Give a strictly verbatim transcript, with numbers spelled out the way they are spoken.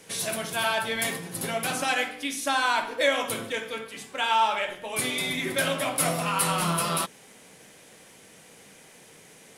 Se možná divit, kdo na zadek tisák, jo, to tě totiž právě políbil go propák.